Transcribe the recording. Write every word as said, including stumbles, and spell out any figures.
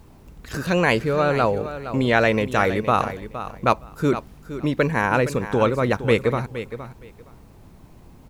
คือข้างในพี่ว่าเรามีอะไรในใจหรือเปล่าแบบคือมีปัญหาอะไรส่วนตัวหรือเปล่าอยากเบรกหรือเปล่า